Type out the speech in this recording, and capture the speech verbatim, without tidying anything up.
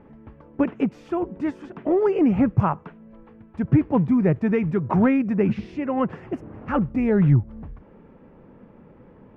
But it's so disrespectful. Only in hip-hop do people do that. Do they degrade? Do they shit on? It's, how dare you?